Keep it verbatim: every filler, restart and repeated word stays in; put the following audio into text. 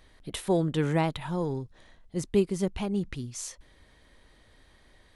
It formed a red hole as big as a penny piece.